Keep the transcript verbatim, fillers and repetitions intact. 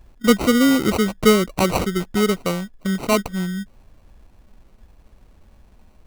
But Celie was as good as she was beautiful, and said to him,